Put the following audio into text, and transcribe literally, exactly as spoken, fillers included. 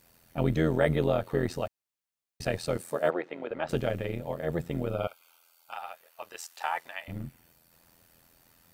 And we do regular query selection. We say, so for everything with a message I D or everything with a uh, of this tag name,